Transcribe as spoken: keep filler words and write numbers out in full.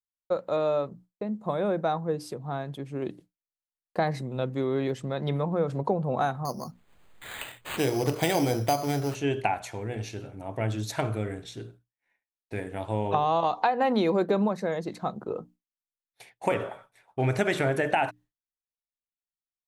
呃呃，跟朋友一般会喜欢就是干什么呢？比如有什么，你们会有什么共同爱好吗？对，我的朋友们大部分都是打球认识的，然后不然就是唱歌认识的。对，然后哦，哎，那你会跟陌生人一起唱歌？会的，我们特别喜欢在大